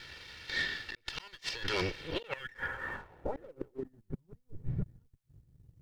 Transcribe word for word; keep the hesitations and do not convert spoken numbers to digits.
And Thomas said to him, Lord, I don't know where you're going.